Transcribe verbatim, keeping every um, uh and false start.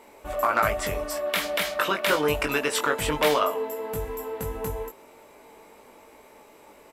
on iTunes. Click the link in the description below.